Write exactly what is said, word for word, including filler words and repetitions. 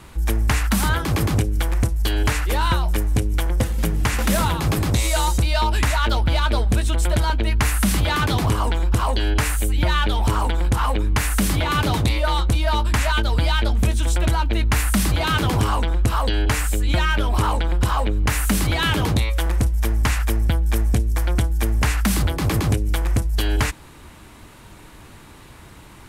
Huh? Yo, yo, yo, yo, jadą, jadą, wyrzuć ten lanty, ps, jadą, au, au, ps, jadą, au, au, ps, jadą, jo, jo, jadą, jadą, wyrzuć ten lanty, ps, jadą, au, au, ps, jadą, au, au, ps, jadą.